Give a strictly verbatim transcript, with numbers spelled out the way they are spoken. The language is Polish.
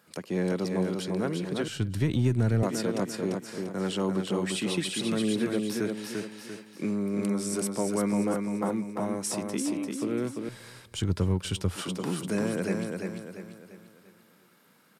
takie rozmowy przed nami, chociaż dwie i jedna relacja, tak należałoby to uściślić, przynajmniej wywiad z zespołem Mampa City, który przygotował Krzysztof Krzysztof